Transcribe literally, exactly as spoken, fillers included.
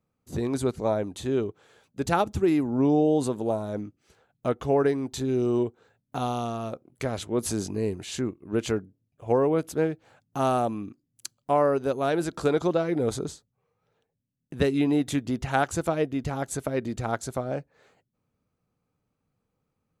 things with Lyme too. The top three rules of Lyme, according to, uh, gosh, what's his name? Shoot, Richard Horowitz, maybe, um, are that Lyme is a clinical diagnosis, that you need to detoxify, detoxify, detoxify,